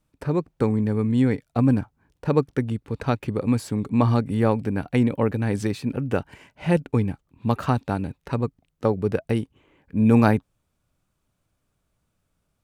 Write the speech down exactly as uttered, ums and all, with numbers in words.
ꯊꯕꯛ ꯇꯧꯃꯤꯟꯅꯕ ꯃꯤꯑꯣꯏ ꯑꯃꯅ ꯊꯕꯛꯇꯒꯤ ꯄꯣꯊꯥꯈꯤꯕ ꯑꯃꯁꯨꯡ ꯃꯍꯥꯛ ꯌꯥꯎꯗꯅ ꯑꯩꯅ ꯑꯣꯔꯒꯅꯥꯏꯖꯦꯁꯟ ꯑꯗꯨꯗ ꯍꯦꯗ ꯑꯣꯏꯅ ꯃꯈꯥ ꯇꯥꯅ ꯊꯕꯛ ꯇꯧꯕꯗ ꯑꯩ ꯅꯨꯡꯉꯥꯏ